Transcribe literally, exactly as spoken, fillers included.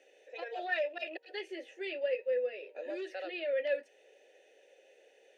Oh, wait, wait, no, this is free. Wait, wait, wait. Who's clear and O T?